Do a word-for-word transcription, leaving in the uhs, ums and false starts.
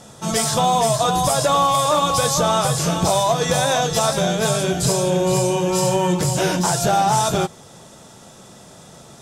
میخواد فدا بشن پای غم تو عجب